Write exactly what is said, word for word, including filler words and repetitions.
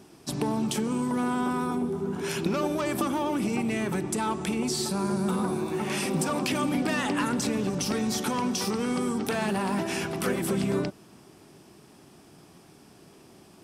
Born to run, no way for home, he never doubt peace, son. Don't call me back until your dreams come true, but I pray for you.